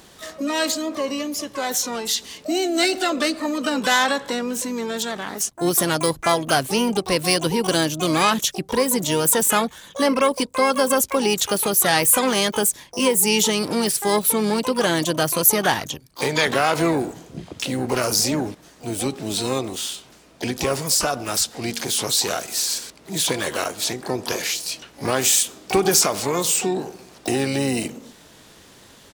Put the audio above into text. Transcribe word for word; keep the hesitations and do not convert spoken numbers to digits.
nós não teríamos situações, e nem também como Dandara temos em Minas Gerais. O senador Paulo Davim, do P V do Rio Grande do Norte, que presidiu a sessão, lembrou que todas as políticas sociais são lentas e exigem um esforço muito grande da sociedade. É inegável que o Brasil, nos últimos anos, ele tem avançado nas políticas sociais. Isso é inegável, sem conteste. Mas todo esse avanço, ele